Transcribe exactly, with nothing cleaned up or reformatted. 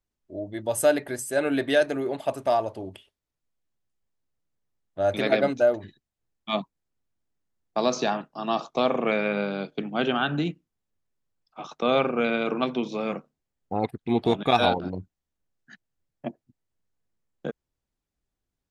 وبيبصها لكريستيانو اللي بيعدل ويقوم حاططها على طول. لا فهتبقى جامده جامد. قوي. اه خلاص يا عم، انا هختار آه، في المهاجم عندي هختار آه، رونالدو الظاهرة. انا كنت يعني متوقعها ده والله.